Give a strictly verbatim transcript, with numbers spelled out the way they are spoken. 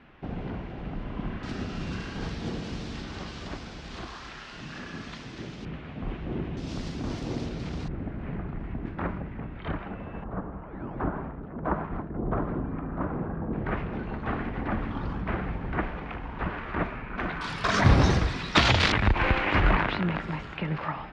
She makes my skin crawl.